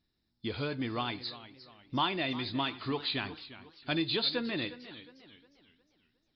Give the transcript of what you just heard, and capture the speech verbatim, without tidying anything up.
You heard me right. My name is Mike Cruikshank, and in just a minute